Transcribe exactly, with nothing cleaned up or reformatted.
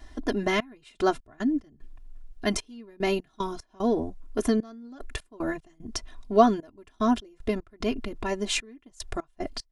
but that Mary should love Brandon, and he remain heart-whole, was an unlooked-for event, one that would hardly have been predicted by the shrewdest prophet.